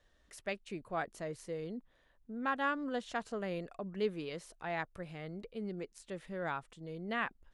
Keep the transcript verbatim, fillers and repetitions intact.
expect you quite so soon. Madame la Chatelaine oblivious, I apprehend, in the midst of her afternoon nap.